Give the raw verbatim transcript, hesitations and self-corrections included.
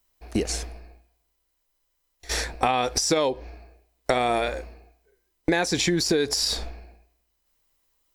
Yes. Uh, so, uh, Massachusetts